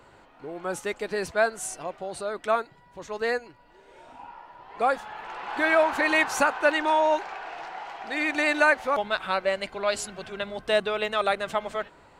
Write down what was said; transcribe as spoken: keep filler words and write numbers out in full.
Nordmenn stikker til Spens, har på seg Aukland, får slått inn. Guillaume Philippe setter den i mål. Nydelig innlegg fra... Her ved Nikolaisen på turen mot det dørlinja, legger den femogførti.